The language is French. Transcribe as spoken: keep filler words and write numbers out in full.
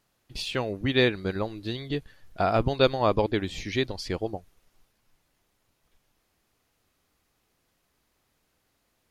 La fiction Wilhelm Landig a abondamment abordé le sujet dans ses romans.